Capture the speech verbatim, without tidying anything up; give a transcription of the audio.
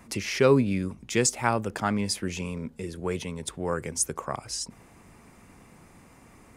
to show you just how the communist regime is waging its war against the cross.